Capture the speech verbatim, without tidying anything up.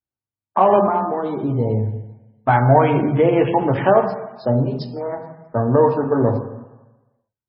Allemaal mooie ideeën. Maar mooie ideeën zonder geld zijn niets meer dan loze beloften.